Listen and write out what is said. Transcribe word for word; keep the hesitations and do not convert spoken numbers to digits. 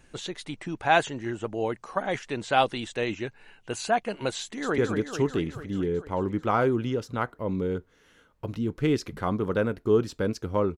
The sixty-two passengers aboard crashed in Southeast Asia. The second mysterious... Det er altså lidt todelt, fordi, uh, Paolo, vi plejer jo lige at snakke om, uh, om de europæiske kampe. Hvordan er det gået de spanske hold?